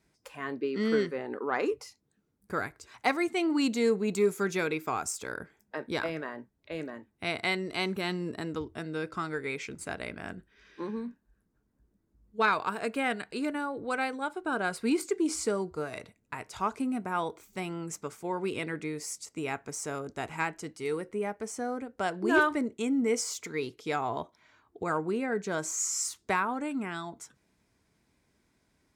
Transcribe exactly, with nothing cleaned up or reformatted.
can be mm. proven right. Correct. Everything we do, we do for Jodie Foster. Uh, yeah. Amen. Amen. And and and and, and the and the congregation said amen. Mm-hmm. Wow. Again, you know, what I love about us, we used to be so good at talking about things before we introduced the episode that had to do with the episode. But we've no. been in this streak, y'all, where we are just spouting out